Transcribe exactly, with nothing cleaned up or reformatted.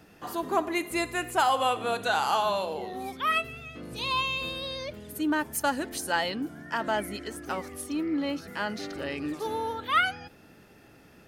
So komplizierte Zauberwörter auch. Sie mag zwar hübsch sein, aber sie ist auch ziemlich anstrengend.